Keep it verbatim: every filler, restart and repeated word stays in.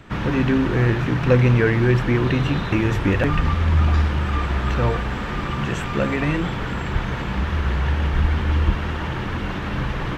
what you do is you plug in your U S B O T G, the U S B adapter. So just plug it in.